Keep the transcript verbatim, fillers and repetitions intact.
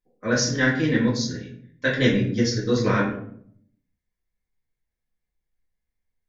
ale jsem nějaký nemocný, tak nevím, jestli to zvládnu.